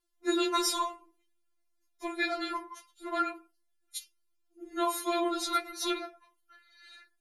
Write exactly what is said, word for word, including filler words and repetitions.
de la razón, porque la vieron, no fue una sola persona.